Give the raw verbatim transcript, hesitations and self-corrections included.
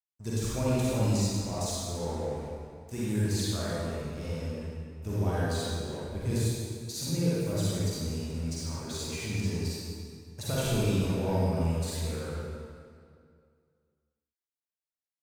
The twenty twenties plus world that you're describing in the wireless world, because something that frustrates me in these conversations is, especially in the world when it's here,